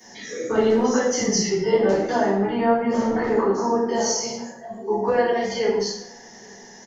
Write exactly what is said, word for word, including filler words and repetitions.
barimo Gatsinzi Fidèle watawe muri yombi n'urwego rw'ubutasi ubwo yari agiye gusura